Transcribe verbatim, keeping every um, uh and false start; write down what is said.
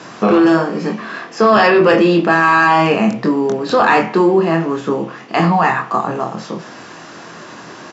roller is it? So everybody buy and do. So I do have also at home. I got a lot also.